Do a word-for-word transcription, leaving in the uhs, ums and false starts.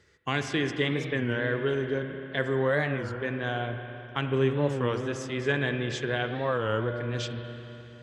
Honestly, his game has been uh, really good everywhere, and he's been uh, unbelievable for us this season, and he should have more uh, recognition.